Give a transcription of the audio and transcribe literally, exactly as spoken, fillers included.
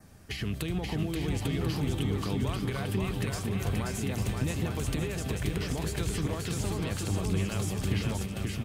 Šimtai mokomųjų vaizdo įrašų lietuvių kalba, grafinė ir tekstinė informacija. Net nepastebėsite, kaip išmoksite sugroti savo mėgstamas dainas. Išmok, išmok.